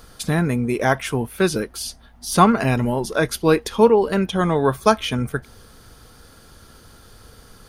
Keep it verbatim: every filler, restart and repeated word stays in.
Understanding the actual physics, some animals exploit total internal reflection for